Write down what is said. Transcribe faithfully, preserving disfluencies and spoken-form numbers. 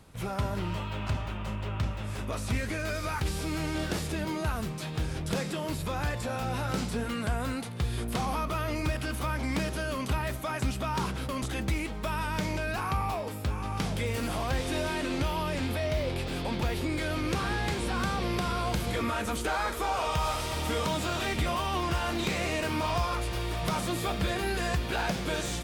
Was hier gewachsen ist im Land, trägt uns weiter Hand in Hand. V H Bank, Mittelfranken, Mittel- und Raiffeisenspar und Kreditbank Lauf gehen heute einen neuen Weg und brechen gemeinsam auf. Gemeinsam stark vor Ort, für unsere Region an jedem Ort. Was uns verbindet, bleibt bestehen.